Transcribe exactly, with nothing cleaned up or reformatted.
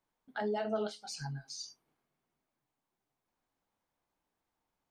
Al llarg de les façanes.